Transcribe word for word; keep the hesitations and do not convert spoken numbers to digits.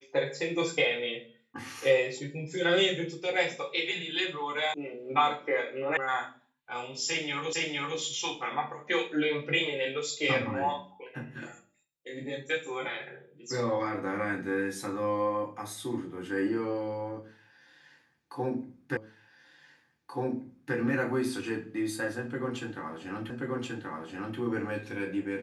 trecento schemi eh, sui funzionamenti e tutto il resto e vedi l'errore, Dark non è una, un segno, segno rosso sopra, ma proprio lo imprimi nello schermo con evidenziatore. Però guarda, veramente è stato assurdo, cioè io con, per, con, per me era questo, cioè devi stare sempre concentrato, cioè non sempre concentrato, cioè non ti puoi permettere di perdere